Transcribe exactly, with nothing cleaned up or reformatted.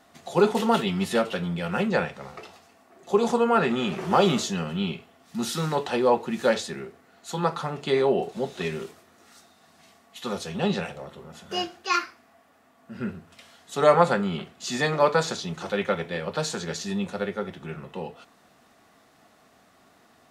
これほどまでに見せ合った人間はないんじゃないかなと。これほどまでに毎日のように無数の対話を繰り返している、そんな関係を持っている人たちはいないんじゃないかなと思いますよね。それはまさに自然が私たちに語りかけて、私たちが自然に語りかけてくれるのと